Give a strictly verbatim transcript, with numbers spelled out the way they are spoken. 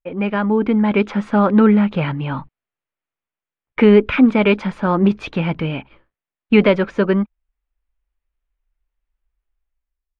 내가 모든 말을 쳐서 놀라게 하며 그 탄자를 쳐서 미치게 하되 유다 족속은